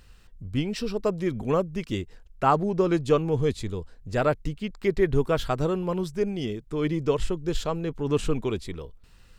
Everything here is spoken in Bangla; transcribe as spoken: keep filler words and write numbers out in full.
বিংশ শতাব্দীর গোড়ার দিকে তাবু দলের জন্ম হয়েছিল, যারা টিকিট কেটে ঢোকা সাধারণ মানুষদের নিয়ে তৈরি দর্শকদের সামনে প্রদর্শন করেছিল।